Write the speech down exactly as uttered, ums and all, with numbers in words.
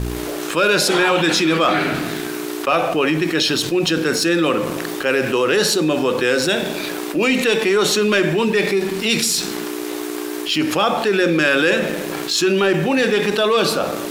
fără să le iau de cineva. Fac politică și spun cetățenilor care doresc să mă voteze, uite că eu sunt mai bun decât X. Și faptele mele sunt mai bune decât al ăsta.